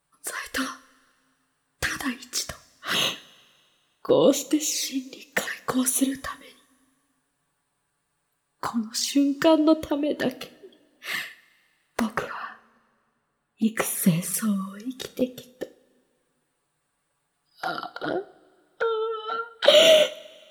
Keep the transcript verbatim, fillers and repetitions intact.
再とただ一度こうして真に開口するために、この瞬間のためだけに僕は幾千層を生きてきた。ああ